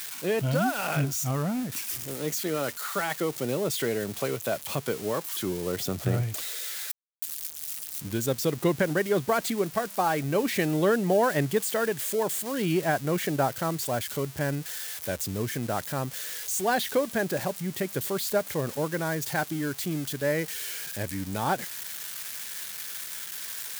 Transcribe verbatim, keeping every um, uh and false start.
It uh, does. All right. It makes me want to crack open Illustrator and play with that Puppet Warp tool or something. Right. This episode of CodePen Radio is brought to you in part by Notion. Learn more and get started for free at notion.com slash CodePen. That's notion.com slash CodePen to help you take the first step toward an organized, happier team today. Have you not